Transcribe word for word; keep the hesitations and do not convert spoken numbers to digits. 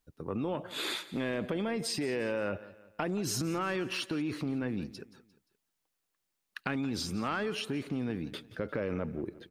этого. Но, понимаете, они знают, что их ненавидят. Они знают, что их ненавидят. Какая она будет?